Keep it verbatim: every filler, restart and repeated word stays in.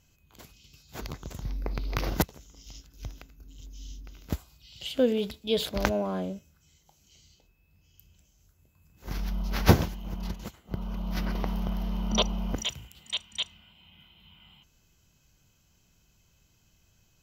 Все везде сломаю.